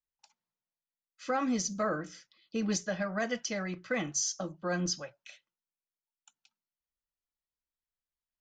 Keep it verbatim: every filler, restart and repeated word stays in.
From his birth, he was the hereditary Prince of Brunswick.